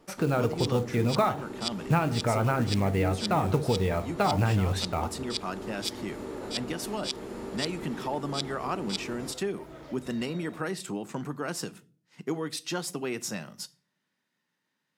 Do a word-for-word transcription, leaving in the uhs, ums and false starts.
やすくなることっていうのが、何時から何時までやった、どこでやった、何をした。Now you can call them on your auto insurance too, with the Name Your Price tool from Progressive. It works just the way it sounds.